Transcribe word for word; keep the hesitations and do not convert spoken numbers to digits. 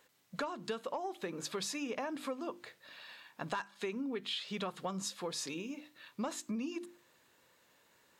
God doth all things foresee and forlook, and that thing which he doth once foresee must needs